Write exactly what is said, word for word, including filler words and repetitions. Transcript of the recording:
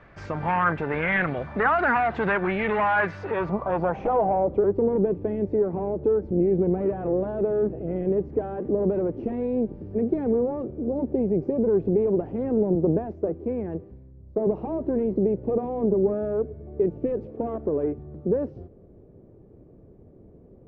some harm to the animal. The other halter that we utilize is, is our show halter. It's a little bit fancier halter. It's usually made out of leather, and it's got a little bit of a chain. And again, we want, want these exhibitors to be able to handle them the best they can. So the halter needs to be put on to where it fits properly. This